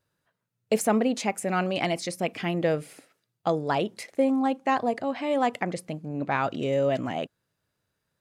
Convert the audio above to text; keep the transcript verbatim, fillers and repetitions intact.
If somebody checks in on me and it's just like kind of a light thing like that, like, oh, hey, like I'm just thinking about you and like